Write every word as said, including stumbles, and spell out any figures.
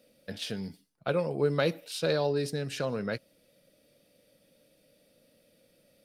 mention. I don't know. We might say all these names, Sean. We might.